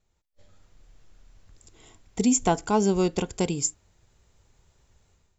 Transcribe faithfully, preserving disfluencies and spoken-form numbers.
триста отказывают тракторист